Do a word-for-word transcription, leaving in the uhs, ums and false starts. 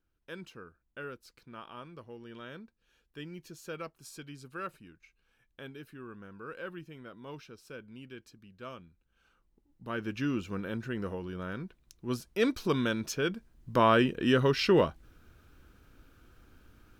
enter Eretz Canaan, the Holy Land, they need to set up the cities of refuge. And if you remember, everything that Moshe said needed to be done by the Jews when entering the Holy Land was implemented by Yehoshua.